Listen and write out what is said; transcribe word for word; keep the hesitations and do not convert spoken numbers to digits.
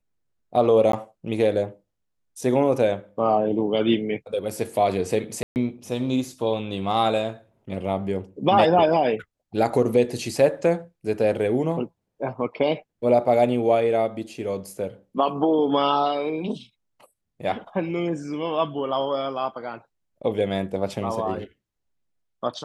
Allora, Michele, secondo te, Vai Luca, dimmi. vabbè, questo è facile, se, se- se mi rispondi male, mi arrabbio. Vai, vai, Meglio vai. la Corvette C sette Z R O- uno eh, Ok. o la Pagani Huayra B C Roadster? Vabbè, ma Yeah, non es- vabbè, la, la pagata. ovviamente, facciamo Ma vai. serie.